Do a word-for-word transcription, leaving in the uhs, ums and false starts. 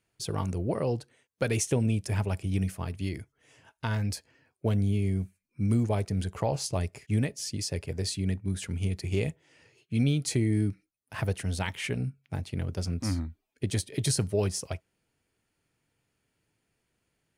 around the world, but they still need to have like a unified view. And when you move items across like units, you say, okay, this unit moves from here to here. You need to have a transaction that, you know, it doesn't, mm-hmm. it just, it just avoids like